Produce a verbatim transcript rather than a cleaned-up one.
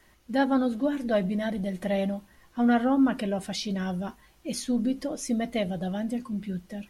Dava uno sguardo ai binari del treno, a una Roma che lo affascinava, e subito si metteva davanti al computer.